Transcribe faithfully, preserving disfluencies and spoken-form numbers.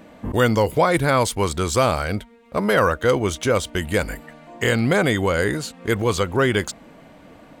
When the White House was designed, America was just beginning. In many ways, it was a great experience.